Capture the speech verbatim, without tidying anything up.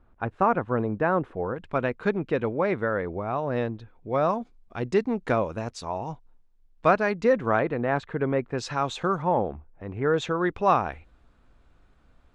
I thought of running down for it, but I couldn't get away very well, and, well, I didn't go, that's all. But I did write and ask her to make this house her home, and here is her reply.